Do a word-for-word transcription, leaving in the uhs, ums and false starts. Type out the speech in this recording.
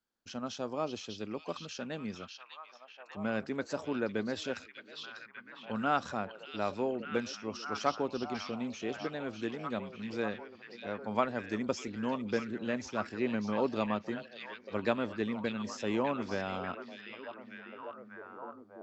שנה שעברה זה שזה לא כל כך משנה מזה. זאת אומרת, אם הצלחנו במשך עונה אחת לעבור בין שלושה קוורטרבקים שונים, שיש ביניהם הבדלים גם, אם זה, כמובן ההבדלים בסגנון בין לנס לאחרים הם מאוד דרמטיים, אבל גם ההבדלים בין הניסיון וה...